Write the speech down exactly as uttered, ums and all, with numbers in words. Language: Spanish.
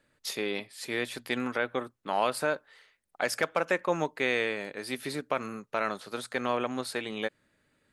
Sí, sí, de hecho tiene un récord. No, o sea, es que aparte como que es difícil para, para nosotros que no hablamos el inglés